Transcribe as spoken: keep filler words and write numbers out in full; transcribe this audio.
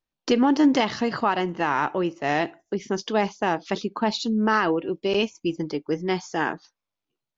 Dim ond yn dechrau chwarae'n dda oedd e wythnos diwethaf, felly cwestiwn mawr yw beth fydd yn digwydd nesaf.